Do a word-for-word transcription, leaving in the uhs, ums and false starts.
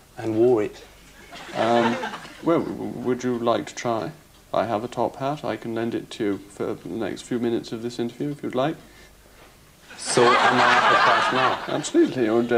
and wore it. Um, well, would you like to try? I have a top hat. I can lend it to you for the next few minutes of this interview, if you'd like. So, am I at the price now? Absolutely.